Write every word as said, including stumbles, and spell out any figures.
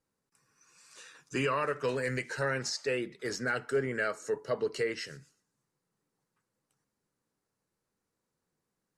The article in the current state is not good enough for publication.